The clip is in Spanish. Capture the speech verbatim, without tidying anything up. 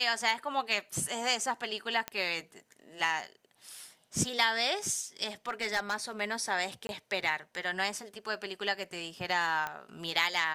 O sea, es como que es de esas películas que la, si la ves es porque ya más o menos sabes qué esperar, pero no es el tipo de película que te dijera, mirala